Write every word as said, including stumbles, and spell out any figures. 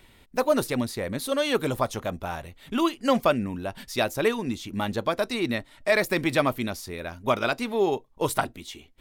Da quando stiamo insieme sono io che lo faccio campare. Lui non fa nulla, si alza alle undici, mangia patatine e resta in pigiama fino a sera. Guarda la tivù o sta al pi ci.